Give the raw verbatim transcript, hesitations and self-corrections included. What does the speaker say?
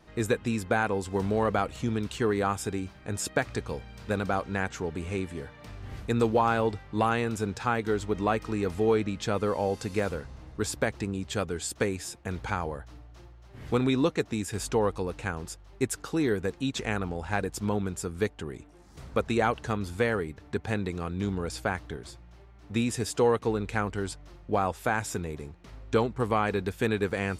is that these battles were more about human curiosity and spectacle than about natural behavior. In the wild, lions and tigers would likely avoid each other altogether, respecting each other's space and power. When we look at these historical accounts, it's clear that each animal had its moments of victory, but the outcomes varied depending on numerous factors. These historical encounters, while fascinating, don't provide a definitive answer